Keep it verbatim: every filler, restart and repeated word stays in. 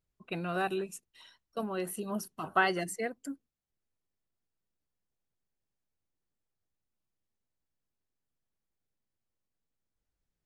que no darles, como decimos, papaya, ¿cierto?